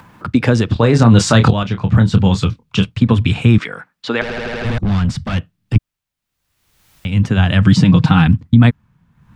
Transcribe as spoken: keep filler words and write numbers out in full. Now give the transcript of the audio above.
because it plays on the psychological principles of just people's behavior. So they have once, but into that every single time. You might